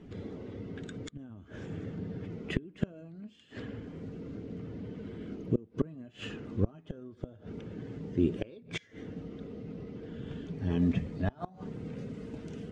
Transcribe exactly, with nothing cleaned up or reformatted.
Now, two turns will bring us right over the edge, and now